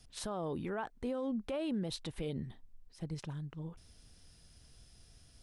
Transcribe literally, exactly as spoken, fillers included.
"So you're at the old game, Mister Finn," said his landlord.